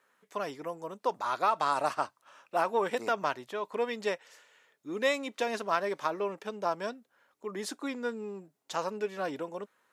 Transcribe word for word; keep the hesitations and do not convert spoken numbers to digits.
나 이런 거는 또 막아봐라 라고 했단 예. 말이죠. 그러면 이제 은행 입장에서 만약에 반론을 편다면 그 리스크 있는 자산들이나 이런 거는